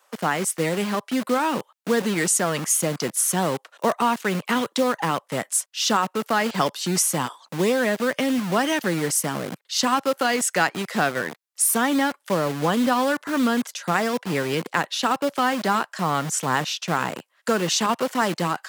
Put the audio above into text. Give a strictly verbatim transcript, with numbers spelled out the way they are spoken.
Shopify's there to help you grow. Whether you're selling scented soap or offering outdoor outfits, Shopify helps you sell. Wherever and whatever you're selling, Shopify's got you covered. Sign up for a one dollar per month trial period at shopify.com slash try. Go to shopify.com